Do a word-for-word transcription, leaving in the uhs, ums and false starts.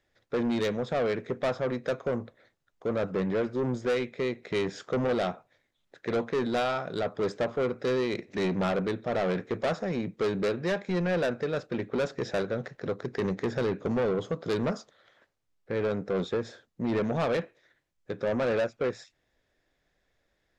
pues miremos a ver qué pasa ahorita con, con Avengers Doomsday, que, que es como la, creo que es la, la apuesta fuerte de, de Marvel para ver qué pasa, y pues ver de aquí en adelante las películas que salgan, que creo que tienen que salir como dos o tres más, pero entonces miremos a ver. De todas maneras, pues